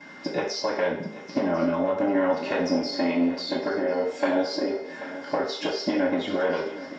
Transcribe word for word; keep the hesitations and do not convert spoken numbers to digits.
It's like a, you know, an eleven-year-old kid's insane superhero fantasy where it's just, you know, he's read it